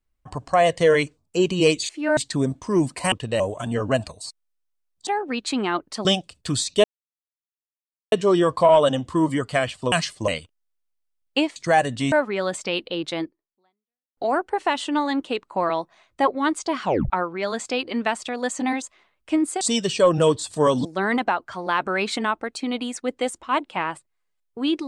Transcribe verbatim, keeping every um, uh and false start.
proprietary eighty-eight features to improve today on your rentals. Start reaching out to link to schedule your call and improve your cash flow. Cash flow. If strategy a real estate agent or professional in Cape Coral that wants to help our real estate investor listeners, consider see the show notes for a learn about collaboration opportunities with this podcast. We'd